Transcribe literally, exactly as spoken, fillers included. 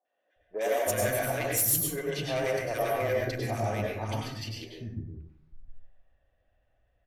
Während seiner Vereinszugehörigkeit errang er mit dem Verein acht Titel.